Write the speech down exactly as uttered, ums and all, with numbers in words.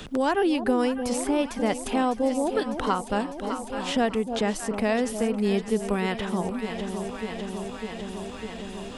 What are you going to say to that terrible woman, Papa? Shuddered Jessica as they neared the Brant home.